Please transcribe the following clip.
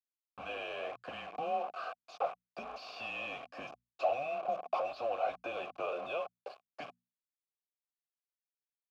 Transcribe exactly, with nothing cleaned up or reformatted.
네. 그리고 가끔씩 그 전국 방송을 할 때가 있거든요. 그